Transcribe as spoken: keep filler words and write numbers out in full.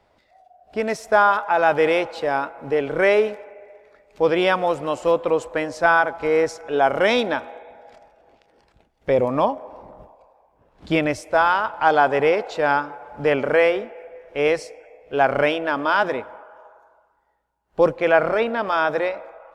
¿Quién está a la derecha del rey? Podríamos nosotros pensar que es la reina, pero no. Quien está a la derecha del rey es la reina madre, porque la reina madre